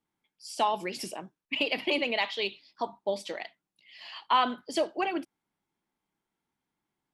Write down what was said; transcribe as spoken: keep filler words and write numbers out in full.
solve racism, right? If anything, it actually helped bolster it. Um, so what I would